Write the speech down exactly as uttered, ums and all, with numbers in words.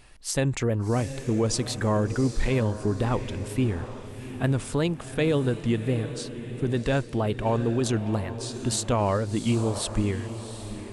Center and right, the Wessex Guard grew pale for doubt and fear, and the flank failed at the advance, for the deathlight on the wizard lance, the star of the evil spear.